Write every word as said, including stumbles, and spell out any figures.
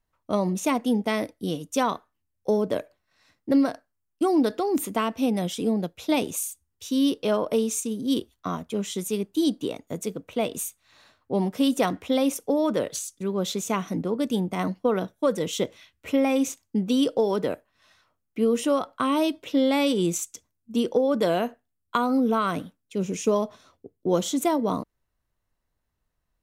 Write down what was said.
呃，我们下订单也叫 order。那么用的动词搭配呢是用的 place P L A C E 啊，就是这个地点的这个 place。我们可以讲 place orders， 如果是下很多个订单，或者或者是 place the order。比如说 I placed the order online， 就是说我是在网